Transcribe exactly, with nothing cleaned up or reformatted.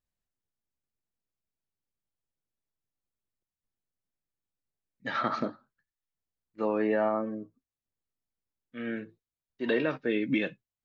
Rồi ờ, ừm, thì đấy là về biển.